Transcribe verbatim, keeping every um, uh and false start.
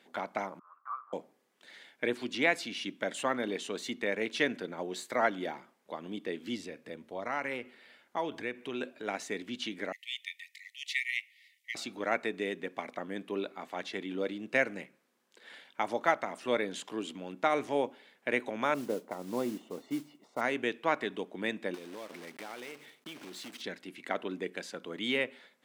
Cata Montalvo. Refugiații și persoanele sosite recent în Australia cu anumite vize temporare au dreptul la servicii gratuite de traducere asigurate de Departamentul Afacerilor Interne. Avocata Florence Cruz Montalvo recomandă ca noi sosiți să aibă toate documentele lor legale, inclusiv certificatul de căsătorie,